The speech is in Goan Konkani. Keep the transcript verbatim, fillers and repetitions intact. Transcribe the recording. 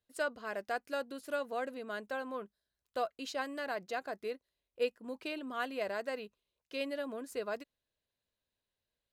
गोंयचो भारतांतलो दुसरो व्हड विमानतळ म्हूण तो ईशान्य राज्यां खातीर एक मुखेल म्हाल येरादारी केंद्र म्हूण सेवा दिता.